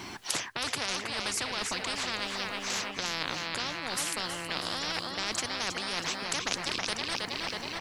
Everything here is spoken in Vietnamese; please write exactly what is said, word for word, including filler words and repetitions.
Ok, bây giờ mình sẽ qua phần thứ hai nha. Là có một phần nữa, đó chính là bây giờ này các bạn chỉ tính